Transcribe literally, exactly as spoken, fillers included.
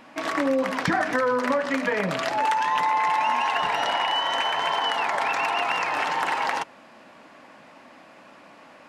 Charter Marching Band.